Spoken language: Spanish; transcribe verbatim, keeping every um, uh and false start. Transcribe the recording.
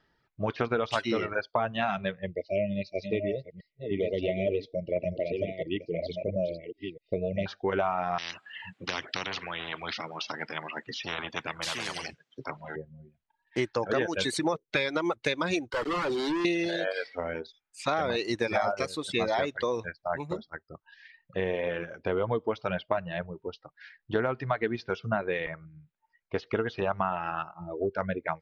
Muchos de los actores sí. de España han, empezaron en esa serie y luego ya les contratan para hacer películas. Es como, como una escuela de actores muy muy famosa que tenemos aquí. Sí, Élite también sí. ha tenido muy, muy bien, muy bien. Y toca Oye, muchísimos temas, temas internos allí, eso es. ¿sabes? Y de la alta sociedad y todo. Exacto, uh-huh. exacto. Eh, te veo muy puesto en España, eh, muy puesto. Yo la última que he visto es una de... que es, creo que se llama Good American